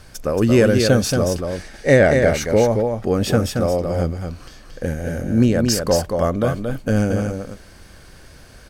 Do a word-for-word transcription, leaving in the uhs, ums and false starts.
och ger en känsla av ägarskap och en känsla av medskapande.